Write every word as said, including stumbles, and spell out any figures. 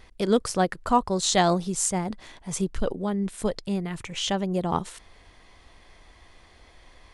"It looks like a cockle shell," he said, as he put one foot in after shoving it off.